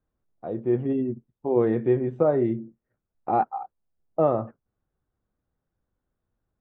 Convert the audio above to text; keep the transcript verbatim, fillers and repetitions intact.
Aí teve, foi, teve isso aí. Ah, ah,